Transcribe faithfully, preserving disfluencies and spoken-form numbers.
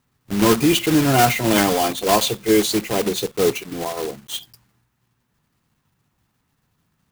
Northeastern International Airlines had also previously tried this approach in New Orleans.